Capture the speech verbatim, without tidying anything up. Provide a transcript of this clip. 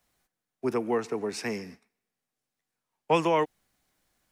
with the words that we're saying. Although our